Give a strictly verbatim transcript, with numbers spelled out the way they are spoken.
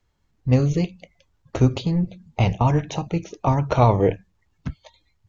Music, cooking, and other topics are covered.